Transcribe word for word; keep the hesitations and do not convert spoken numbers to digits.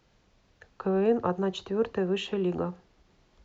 квн одна четвертая высшая лига